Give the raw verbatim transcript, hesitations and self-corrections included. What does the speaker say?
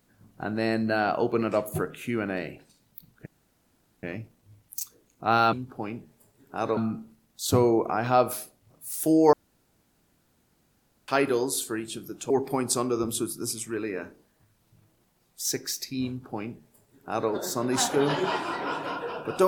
and then uh, open it up for Q and A. Okay. Um, point, Adam. So I have four titles for each of the four points under them. So this is really a sixteen point adult Sunday school. But don't